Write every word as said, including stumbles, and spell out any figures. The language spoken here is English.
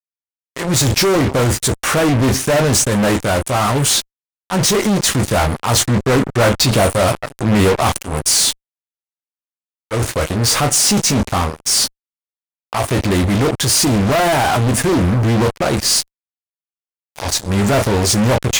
It was a joy both to pray with them as they made their vows, and to eat with them as we broke bread together at the meal afterwards. Both weddings had seating plans. Avidly we looked to see where and with whom we were placed. Part of me revels in the opportunity